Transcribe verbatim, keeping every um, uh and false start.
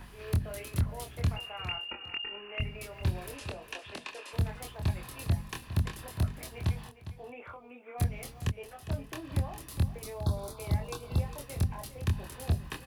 Soy José pasa un nervio muy bonito, pues esto es una cosa parecida. Es como tener un hijo millones que no son tuyos, pero te da alegría porque has hecho tú.